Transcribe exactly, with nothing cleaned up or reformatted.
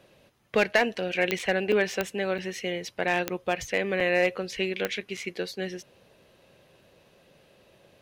Por tanto, realizaron diversas negociaciones para agruparse de manera de conseguir los requisitos necesarios.